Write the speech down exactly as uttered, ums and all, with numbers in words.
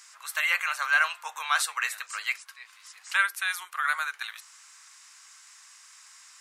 Me gustaría que nos hablara un poco más sobre este proyecto. Claro, este es un programa de televisión.